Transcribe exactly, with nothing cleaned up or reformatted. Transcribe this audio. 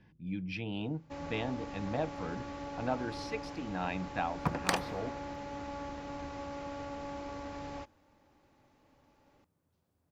Eugene, Bend, and Medford, another sixty-nine thousand households.